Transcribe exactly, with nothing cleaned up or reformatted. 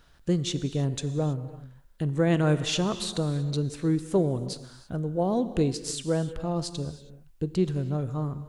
Then she began to run, and ran over sharp stones and through thorns, and the wild beasts ran past her, but did her no harm.